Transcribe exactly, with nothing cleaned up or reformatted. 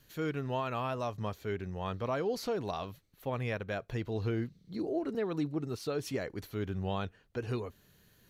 Food and wine, I love my food and wine, but I also love finding out about people who you ordinarily wouldn't associate with food and wine, but who are